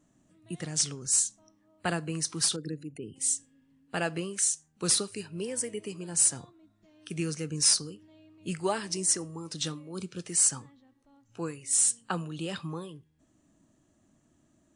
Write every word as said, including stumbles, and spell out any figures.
e traz luz. Parabéns por sua gravidez. Parabéns por sua firmeza e determinação. Que Deus lhe abençoe e guarde em seu manto de amor e proteção, pois a mulher mãe